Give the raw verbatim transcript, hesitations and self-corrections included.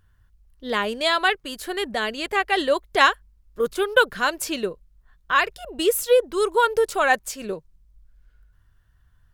লাইনে আমার পিছনে দাঁড়িয়ে থাকা লোকটা প্রচণ্ড ঘামছিল আর কী বিশ্রী দুর্গন্ধ ছড়াচ্ছিল।